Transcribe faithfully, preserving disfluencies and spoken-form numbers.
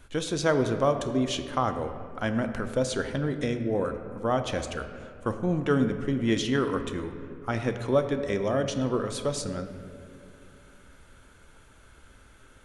Just as I was about to leave Chicago, I met Professor Henry A. Ward of Rochester, for whom during the previous year or two I had collected a large number of specimens